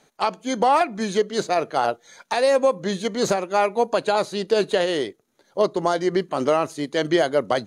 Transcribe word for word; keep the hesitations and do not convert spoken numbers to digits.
अब की बार बीजेपी सरकार, अरे वो बीजेपी सरकार को पचास सीटें चाहिए और तुम्हारी भी पंद्रह सीटें भी अगर बच